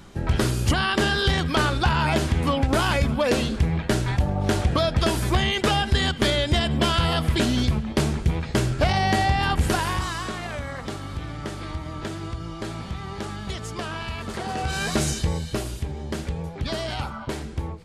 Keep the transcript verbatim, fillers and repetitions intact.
Trying to live my life the right way, but the flames are nipping at my feet. Hellfire, it's my curse.